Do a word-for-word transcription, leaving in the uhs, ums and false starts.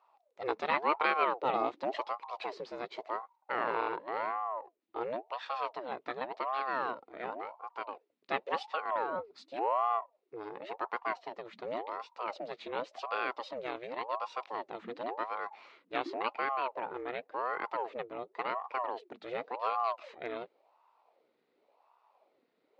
No to reaguje právě na polo v tom chatu, když jsem se začetla. A on píše, že tohle, takhle by to mělo, jo? A tady, to je prostě ono, s tím, no, že po patnácti letech už to měl dost. Já jsem začínal s tři dé a to jsem dělal výhradně deset let a už mi to nebavilo. Dělal jsem reklamy pro Ameriku a tam už nebylo kam kam růst, protože jako dělník v Idol